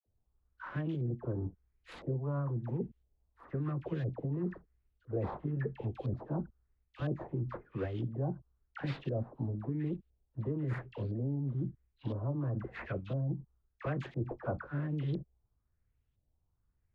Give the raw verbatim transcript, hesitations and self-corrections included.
Heineken, Sebuhargo, Semakulatini, Rashid Okocha, Patrick Baiga, Ashraf Mugume, Dennis Omendi, Muhammad Shaban, Patrick Kakande,